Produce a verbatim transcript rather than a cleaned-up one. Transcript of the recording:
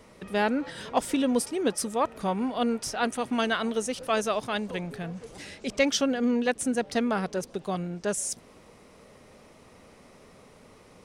werden, auch viele Muslime zu Wort kommen und einfach mal eine andere Sichtweise auch einbringen können. Ich denke, schon im letzten September hat das begonnen, dass